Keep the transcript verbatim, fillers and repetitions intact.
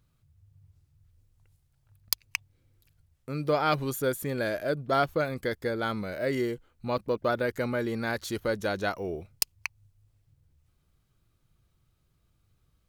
Ŋdɔ aʋu sesĩ le egba ƒe ŋkeke la me eye mɔkpɔkpɔ aɖeke meli na tsi ƒe dzadza o.